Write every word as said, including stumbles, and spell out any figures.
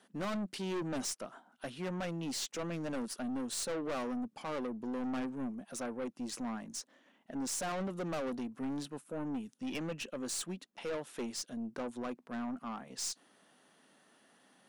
Non piu mesta. I hear my niece strumming the notes I know so well in the parlor below my room as I write these lines, and the sound of the melody brings before me the image of a sweet pale face and dove-like brown eyes.